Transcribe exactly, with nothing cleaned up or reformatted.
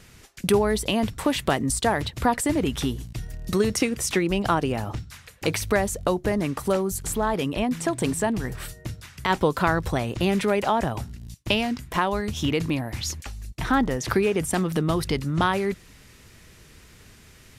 Doors and push-button start proximity key. Bluetooth streaming audio. Express open and close sliding and tilting sunroof. Apple CarPlay, Android Auto, and power heated mirrors. Honda's created some of the most admired